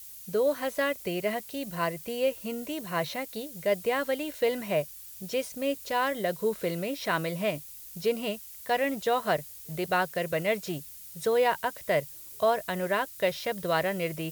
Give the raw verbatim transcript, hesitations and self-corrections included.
दो हजार तेरह की भारतीय हिंदी भाषा की गद्यावली फिल्म है, जिसमें चार लघु फिल्में शामिल हैं, जिन्हें करण जौहर, दिबाकर बनर्जी, ज़ोया अख्तर और अनुराग कश्यप द्वारा निर्देशित